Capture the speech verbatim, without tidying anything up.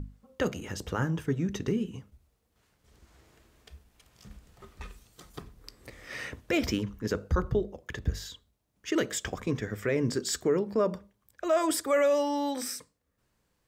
Dougie has planned for you today. Betty is a purple octopus. She likes talking to her friends at Squirrel Club. Hello, squirrels!